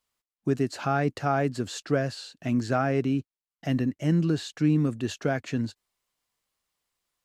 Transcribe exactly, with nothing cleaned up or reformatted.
With its high tides of stress, anxiety, and an endless stream of distractions,